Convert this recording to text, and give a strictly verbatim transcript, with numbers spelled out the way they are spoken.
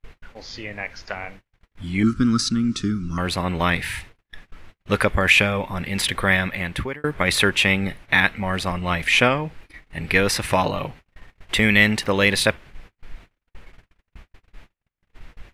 We'll see you next time. You've been listening to Mars on Life. Look up our show on Instagram and Twitter by searching at Mars on Life Show and give us a follow. Tune in to the latest episode.